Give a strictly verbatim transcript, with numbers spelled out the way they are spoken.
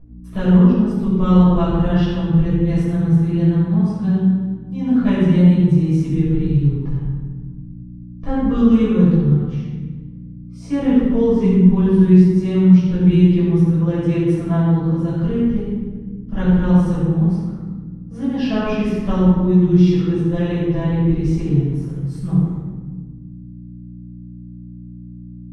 Осторожно ступала по окрашенным предместным извилинам мозга, не находя нигде себе приюта. Так было и в эту ночь. Серый в полдень, пользуясь тем, что веки мозговладельца наглухо закрыты, прокрался в мозг, замешавшись в толпу идущих издали вдали переселенцев снов.